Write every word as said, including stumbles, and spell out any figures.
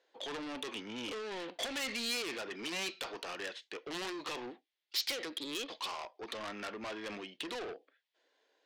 子供の時に、うん、コメディ映画で見に行ったことあるやつって思い浮かぶ？ちっちゃい時？とか、大人になるまででもいいけど、